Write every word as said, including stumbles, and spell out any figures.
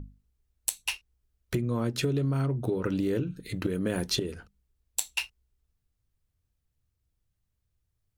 Pingo achole mar gor liel e dwe me achiel.